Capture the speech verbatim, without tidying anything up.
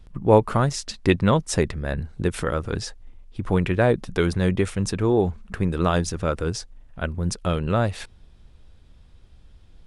But while Christ did not say to men, live for others, he pointed out that there was no difference at all between the lives of others and one's own life.